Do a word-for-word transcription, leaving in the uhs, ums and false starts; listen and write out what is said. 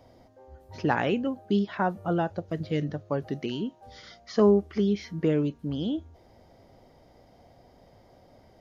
slide, we have a lot of agenda for today, so please bear with me.